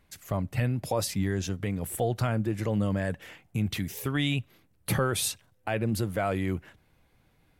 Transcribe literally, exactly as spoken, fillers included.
from ten plus years of being a full-time digital nomad into three terse items of value